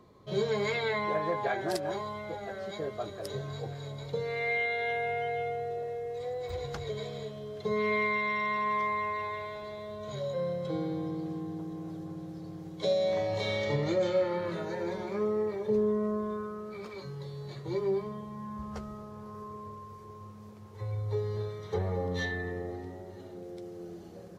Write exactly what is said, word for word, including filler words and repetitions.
यार जब जागना है ना तो अच्छी तरह बंद कर लेना।